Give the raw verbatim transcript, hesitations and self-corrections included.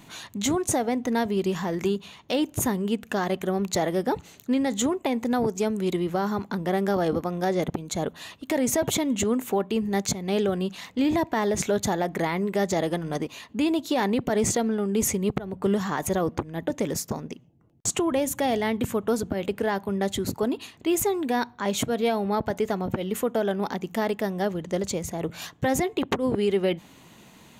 June సెవెంత్న వీరి haldi, eighth sangeet కార్యక్రమం జరగగా నిన్న జూన్ టెన్త్న ఉదయం వీరి వివాహం అంగరంగ వైభవంగా జరిపించారు. ఇక రిసెప్షన్ జూన్ ఫోర్టీన్త్న చెన్నైలోని లీలా ప్యాలెస్లో చాలా గ్రాండ్గా జరగనున్నది. దీనికి అన్ని పరిశ్రమల నుండి సినీ ప్రముఖులు హాజరవుతున్నట్టు తెలుస్తోంది. టూ డేస్గా ఎలాంటి ఫొటోస్ బయటకు రాకుండా చూసుకొని రీసెంట్గా ఐశ్వర్య, ఉమాపతి తమ పెళ్లి ఫోటోలను అధికారికంగా విడుదల చేశారు. ప్రజెంట్ ఇప్పుడు వీరి వెడ్